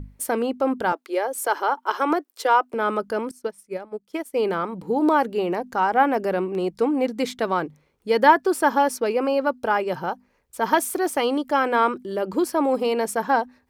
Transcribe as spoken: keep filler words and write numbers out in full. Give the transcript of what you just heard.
समीपं प्राप्य, सः अहमद् चाप् नामकं स्वस्य मुख्यसेनां भूमार्गेण कारानगरं नेतुं निर्दिष्टवान्, यदा तु सः स्वयमेव प्रायः सहस्रसैनिकानां लघुसमूहेन सह